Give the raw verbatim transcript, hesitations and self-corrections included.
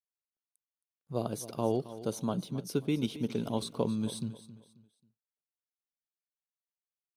Wahr ist auch, dass manche mit zu wenig Mitteln auskommen müssen.